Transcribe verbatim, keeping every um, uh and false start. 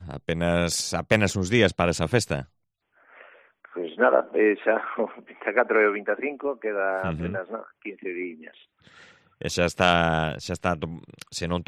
apenas apenas uns días para esa festa. Pois pues nada, eh, xa o vinte e catro e o vinte e cinco queda apenas uh-huh. nada, quince días. E xa está, xa está, se non